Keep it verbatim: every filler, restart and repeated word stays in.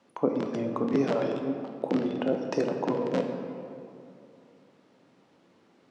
ko intego bihaye yo gukumira iterabwoba